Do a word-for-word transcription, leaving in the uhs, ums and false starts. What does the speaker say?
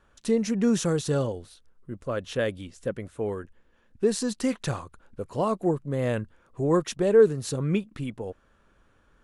"To introduce ourselves," replied Shaggy, stepping forward. "This is Tick-Tock, the Clockwork Man, who works better than some meat people."